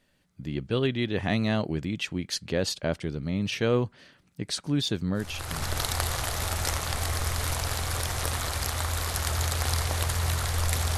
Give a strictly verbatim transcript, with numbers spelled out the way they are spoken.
the ability to hang out with each week's guest after the main show, exclusive merch.